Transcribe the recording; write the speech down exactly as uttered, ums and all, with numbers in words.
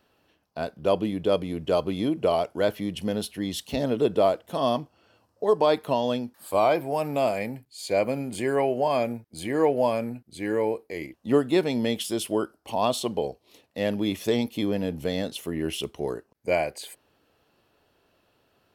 at w w w dot refuge ministries canada dot com or by calling five one nine, seven zero one, zero one zero eight. Your giving makes this work possible, and we thank you in advance for your support. That's